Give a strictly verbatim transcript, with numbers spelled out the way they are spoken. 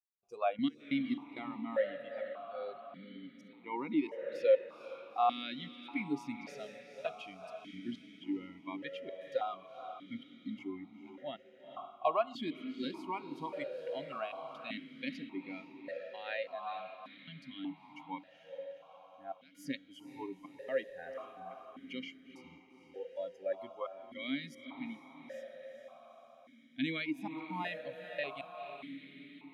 delay. My name is Gareth Murray, if you haven't heard me say it already this episode. Uh, you've just been listening to some live tunes from Brisbane duo Barbiturates. Um, hope you enjoyed that one. I'll run you through the list. Right at the top, On the Range, then Better, Bigger, I, and then Time Time, which was. Now, that set was recorded by Murray Pass and Josh Wilson. Live delay. Good work, guys. Anyway, it's that time of the day again.